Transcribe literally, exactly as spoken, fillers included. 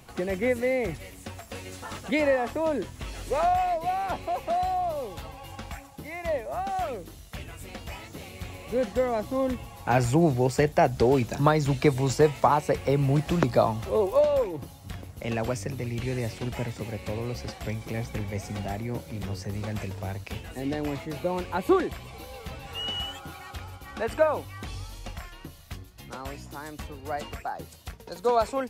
Gonna give me. Get it, Azul. Whoa, whoa. Get it, whoa. Good girl, Azul. Azul, você tá doida. Mas o que você faz é muito legal. Oh, oh. El agua es el delirio de Azul, pero sobre todo los sprinklers del vecindario y no se diga el del parque. And then when she's done, Azul. Let's go. Now it's time to ride the bike. Let's go, Azul.